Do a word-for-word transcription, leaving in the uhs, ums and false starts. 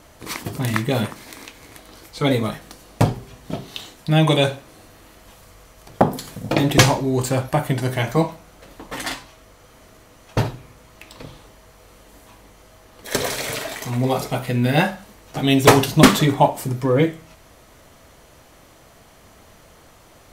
There you go. So anyway, now I'm going to empty the hot water back into the kettle. And while that's back in there, that means the water's not too hot for the brew.